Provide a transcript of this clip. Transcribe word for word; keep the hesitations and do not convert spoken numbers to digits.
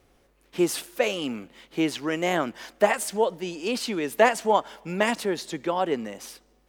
His fame, his renown. That's what the issue is. That's what matters to God in this.